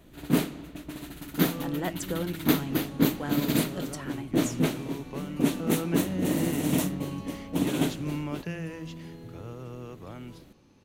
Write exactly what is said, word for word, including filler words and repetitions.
And let's go and find the wells of tannins.